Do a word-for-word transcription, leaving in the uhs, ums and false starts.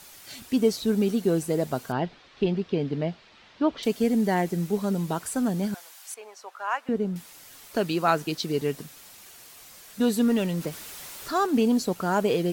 Bir de sürmeli gözlere bakar, kendi kendime, yok şekerim derdim, bu hanım baksana ne hanım, senin sokağa göre mi? Tabii vazgeçiverirdim. Gözümün önünde, tam benim sokağa ve eve